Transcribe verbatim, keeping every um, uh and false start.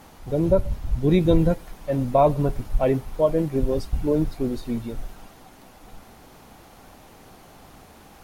Gandak, Burhi Gandak and Bagmati are important rivers flowing through this region.